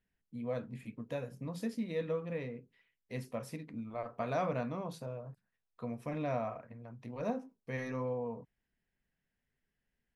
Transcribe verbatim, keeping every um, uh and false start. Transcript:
igual dificultades. No sé si él logre esparcir la palabra, ¿no? O sea, como fue en la, en la antigüedad, pero